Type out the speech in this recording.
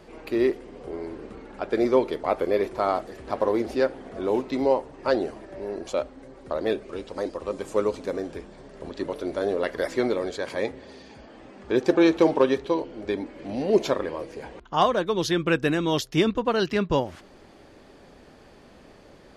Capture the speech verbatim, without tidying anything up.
que ha tenido, que va a tener esta, esta provincia en los últimos años. O sea, para mí el proyecto más importante fue, lógicamente, en los últimos treinta años, la creación de la Universidad de Jaén. Pero este proyecto es un proyecto de mucha relevancia. Ahora, como siempre, tenemos tiempo para el tiempo.